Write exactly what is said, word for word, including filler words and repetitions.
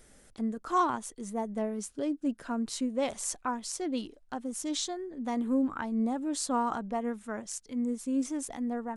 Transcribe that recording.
And the cause is that there is lately come to this, our city, a physician than whom I never saw a better versed in diseases and their remedies.